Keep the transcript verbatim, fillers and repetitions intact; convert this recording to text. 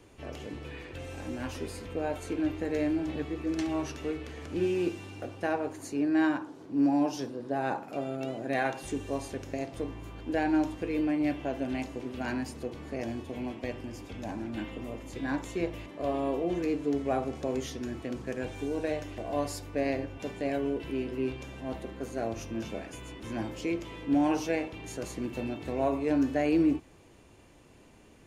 kažem, našoj situaciji na terenu epidemiološkoj i ta vakcina može da da reakciju posle petog dana od primanja pa do nekog dvanaestog, eventualno petnaestog dana nakon vakcinacije u vidu blago povišene temperature, ospe po telu ili otoka zaušne žlezde. Znači, može sa simptomatologijom da imitira